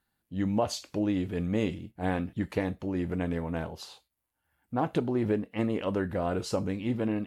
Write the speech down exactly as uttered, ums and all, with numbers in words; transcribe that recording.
You must believe in me, and you can't believe in anyone else. Not to believe in any other God is something even an